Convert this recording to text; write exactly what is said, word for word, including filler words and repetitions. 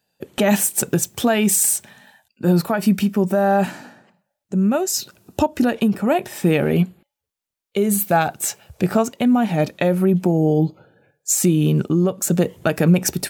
guests at this place. There was quite a few people there. The most popular incorrect theory is that because in my head every ball scene looks a bit like a mix between